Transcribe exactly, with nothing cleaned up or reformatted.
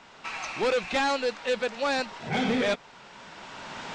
Would have counted if it went.